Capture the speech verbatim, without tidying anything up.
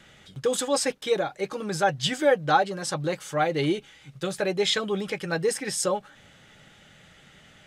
Então se você queira economizar de verdade nessa Black Friday aí, então eu estarei deixando o link aqui na descrição.